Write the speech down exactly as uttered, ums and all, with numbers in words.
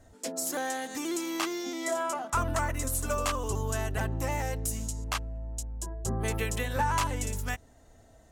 Steady, yeah. I'm riding slow at that thirty. Made it in life, man.